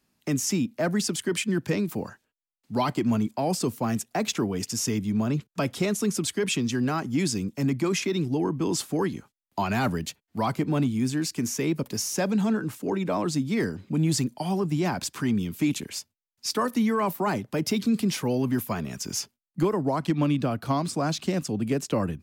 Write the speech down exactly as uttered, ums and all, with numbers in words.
and see every subscription you're paying for. Rocket Money also finds extra ways to save you money by canceling subscriptions you're not using and negotiating lower bills for you. On average, Rocket Money users can save up to seven hundred forty dollars a year when using all of the app's premium features. Start the year off right by taking control of your finances. Go to rocket money dot com slash cancel to get started.